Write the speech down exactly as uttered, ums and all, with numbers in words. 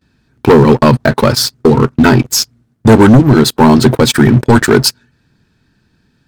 plural of eques, or knights. There were numerous bronze equestrian portraits